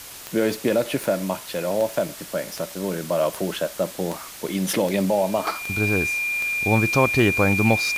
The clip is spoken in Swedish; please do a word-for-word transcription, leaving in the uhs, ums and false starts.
Vi har ju spelat tjugofem matcher och har femtio poäng, så att det vore ju bara att fortsätta på, på inslagen bana. Precis. Och om vi tar tio poäng, då måste